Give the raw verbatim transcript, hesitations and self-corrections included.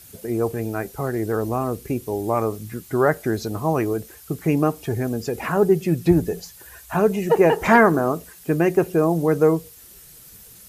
the opening night party, there are a lot of people, a lot of d- directors in Hollywood who came up to him and said, how did you do this? How did you get Paramount to make a film where the